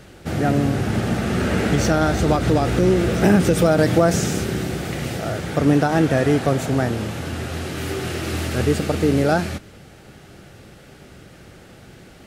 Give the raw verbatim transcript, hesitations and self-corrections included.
yang bisa sewaktu-waktu sesuai request permintaan dari konsumen. Jadi seperti inilah